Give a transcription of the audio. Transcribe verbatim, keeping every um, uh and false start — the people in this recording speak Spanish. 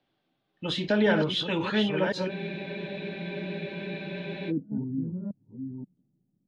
Los italianos Eugenio Lazzarini